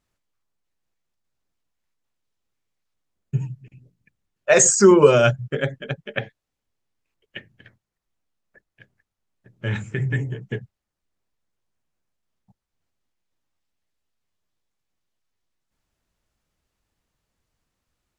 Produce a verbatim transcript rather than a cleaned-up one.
É sua.